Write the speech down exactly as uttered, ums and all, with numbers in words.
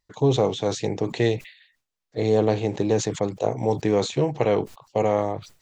cosa. O sea, siento que eh, a la gente le hace falta motivación para, para